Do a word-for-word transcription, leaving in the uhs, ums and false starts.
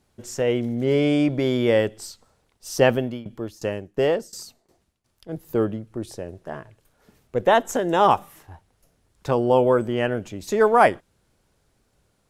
Let's say maybe it's seventy percent this and thirty percent that. But that's enough to lower the energy. So you're right.